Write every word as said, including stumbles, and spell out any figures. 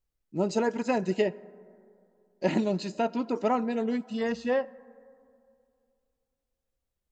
Non ce l'hai presente che eh, non ci sta tutto, però almeno lui ti esce